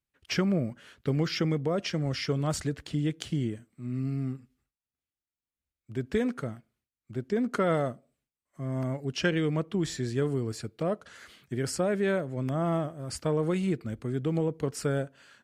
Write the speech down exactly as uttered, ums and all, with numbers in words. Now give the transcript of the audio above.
Чому? Тому що ми бачимо, що наслідки які? Дитинка, дитинка у чреві матусі з'явилася, так? Вірсавія, вона стала вагітна і повідомила про це